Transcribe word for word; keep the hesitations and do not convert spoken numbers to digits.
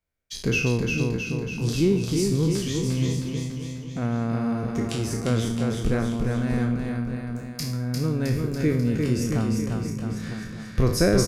Те, що є якісь внутрішні, такі, скажімо, прямо не, ну, неефективні якісь там процеси.